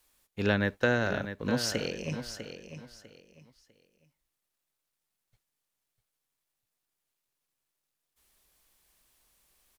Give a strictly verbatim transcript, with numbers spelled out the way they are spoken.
Y la neta, la neta pues no sé, no sé, no sé, no sé.